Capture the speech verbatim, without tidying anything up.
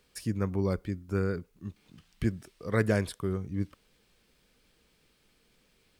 Східна була під, під радянською, від